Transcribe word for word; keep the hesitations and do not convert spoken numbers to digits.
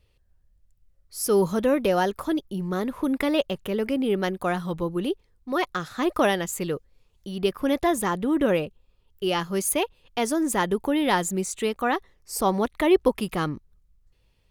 চৌহদৰ দেৱালখন ইমান সোনকালে একেলগে নিৰ্মাণ কৰা হ'ব বুলি মই আশাই কৰা নাছিলো! ই দেখোন এটা যাদুৰ দৰে! এয়া হৈছে এজন যাদুকৰী ৰাজমিস্ত্ৰীয়ে কৰা চমৎকাৰী পকী কাম।